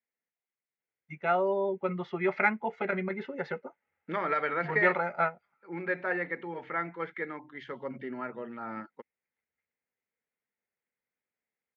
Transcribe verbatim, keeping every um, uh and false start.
Criticado cuando subió Franco fue la misma que subía, ¿cierto? No, la verdad es que a... un detalle que tuvo Franco es que no quiso continuar con la...